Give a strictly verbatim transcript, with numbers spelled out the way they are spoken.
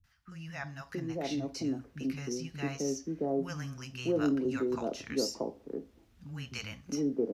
who you have no connection to because you guys willingly gave up your cultures. We didn't.